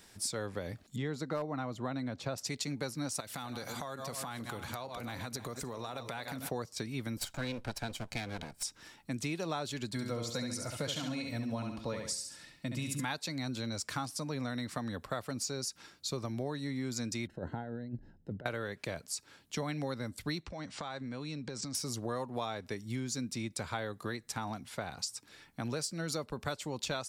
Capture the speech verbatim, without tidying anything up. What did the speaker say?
survey. Years ago, when I was running a chess teaching business, I found it hard to find good help, and I had to go through a lot of back and forth to even screen potential candidates. Indeed allows you to do those things efficiently in one place. Indeed's matching engine is constantly learning from your preferences, so the more you use Indeed for hiring, the better it gets. Join more than three point five million businesses worldwide that use Indeed to hire great talent fast. And listeners of Perpetual Chess,